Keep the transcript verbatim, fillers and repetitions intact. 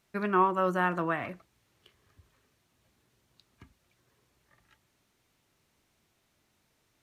Moving all those out of the way.